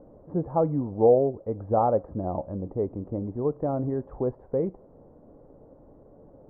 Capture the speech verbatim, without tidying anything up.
This is how you roll exotics now in the Taken King. If you look down here, Twist Fate.